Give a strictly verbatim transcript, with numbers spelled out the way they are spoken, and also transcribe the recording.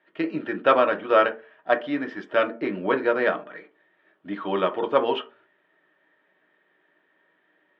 que intentaban ayudar a quienes están en huelga de hambre, dijo la portavoz.